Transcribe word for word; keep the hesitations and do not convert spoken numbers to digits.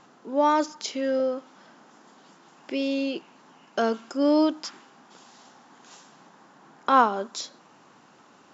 was to be a good art.